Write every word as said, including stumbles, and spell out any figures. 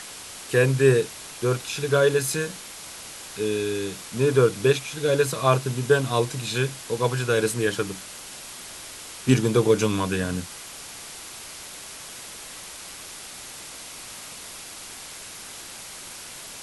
kendi dört kişilik ailesi, e, ne dört beş kişilik ailesi artı bir ben altı kişi o kapıcı dairesinde yaşadık. Bir günde gocunmadı yani.